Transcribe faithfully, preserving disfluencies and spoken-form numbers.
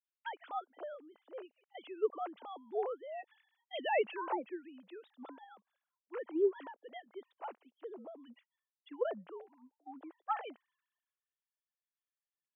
I can't help mistake that you look on Tom Moore there, and I try to read your smile. Whether you happen at this particular moment to adore or despise